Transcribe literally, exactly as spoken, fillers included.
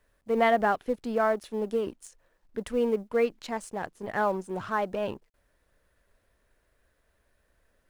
They met about fifty yards from the gates, between the great chestnuts and elms and the high bank.